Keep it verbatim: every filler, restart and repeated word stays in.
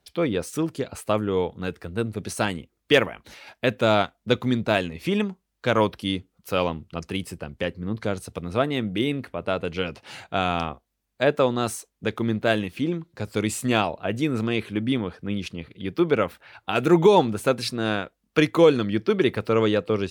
что я ссылки оставлю на этот контент в описании. Первое. Это документальный фильм, короткий, в целом на тридцать пять минут, кажется, под названием Being Potato Jet. Это у нас документальный фильм, который снял один из моих любимых нынешних ютуберов, о другом достаточно прикольном ютубере, которого я тоже